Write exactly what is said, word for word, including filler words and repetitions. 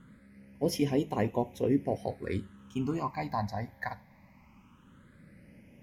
嗰次喺大角咀博學里見到有雞蛋仔格